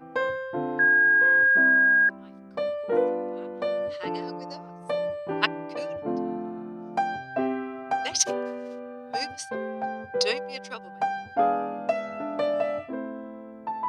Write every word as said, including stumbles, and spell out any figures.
Hang out with us. Hakuna Matata. Let him. Move aside. Don't be a troublemaker.